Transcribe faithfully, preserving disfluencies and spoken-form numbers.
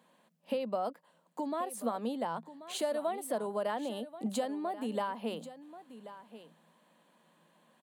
हे बघ, कुमारस्वामीला शरवण सरोवराने जन्म दिला आहे.